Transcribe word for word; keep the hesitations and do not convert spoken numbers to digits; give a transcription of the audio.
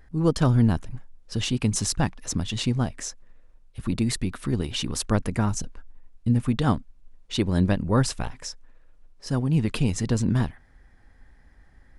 We will tell her nothing, so she can suspect as much as she likes. If we do speak freely, she will spread the gossip, and if we don't, she will invent worse facts. So in either case, it doesn't matter.